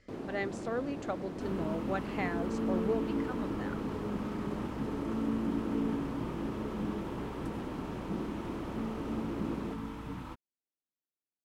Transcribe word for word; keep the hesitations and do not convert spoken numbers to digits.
but I am sorely troubled to know what has or will become of them.